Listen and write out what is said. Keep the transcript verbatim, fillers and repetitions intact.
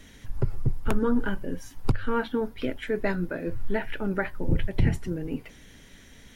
Among others, Cardinal Pietro Bembo left on record a testimony.